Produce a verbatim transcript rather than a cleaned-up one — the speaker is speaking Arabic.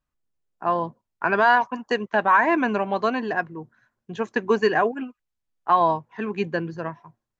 اه، انا بقى كنت متابعاه من رمضان اللي قبله. شفت الجزء الاول. اه، حلو جدا بصراحة.